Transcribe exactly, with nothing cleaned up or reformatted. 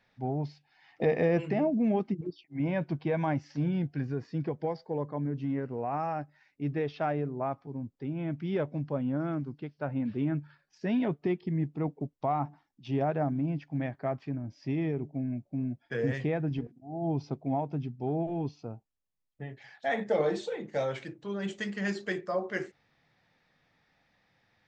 bolsa. É, é, tem Uhum. algum outro investimento que é mais simples, assim, que eu posso colocar o meu dinheiro lá e deixar ele lá por um tempo, ir acompanhando o que está rendendo, sem eu ter que me preocupar diariamente com o mercado financeiro, com, com, com Tem. queda de bolsa, com alta de bolsa? Tem. É, então, é isso aí, cara. Acho que tudo a gente tem que respeitar o perfil